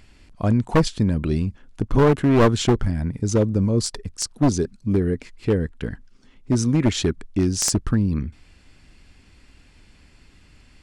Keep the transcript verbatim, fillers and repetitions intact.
Unquestionably, the poetry of Chopin is of the most exquisite lyric character. His leadership is supreme.